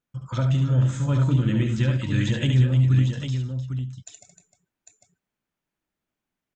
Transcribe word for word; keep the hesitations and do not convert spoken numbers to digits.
Rapidement fort écho dans les médias et devient également politique.